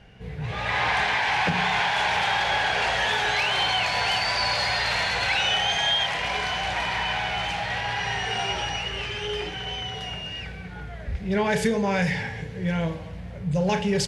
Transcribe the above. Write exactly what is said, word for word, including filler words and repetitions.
You know, I feel my, you know, the luckiest